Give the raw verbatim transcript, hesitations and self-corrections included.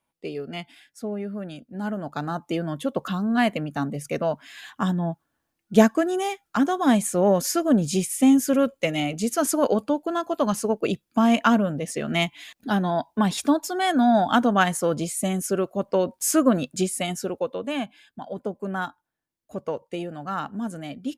っていうね、そういう風になるのかなっていうのをちょっと考えてみたんですけど、あの、逆にね、アドバイスをすぐに実践するってね、実はすごいお得なことがすごくいっぱいあるんですよね。あの、まあ、一つ目のアドバイスを実践すること、すぐに実践することで、まあ、お得なことっていうのが、まずね、理